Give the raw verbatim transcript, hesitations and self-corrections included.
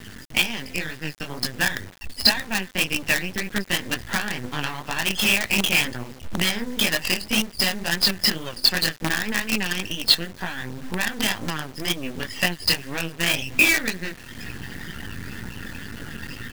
and irresistible desserts. Start by saving thirty-three percent with Prime on all body care and candles. Then get a fifteen-stem bunch of tulips for just nine ninety-nine each with Prime. Round out Mom's menu with festive rosé, irresistible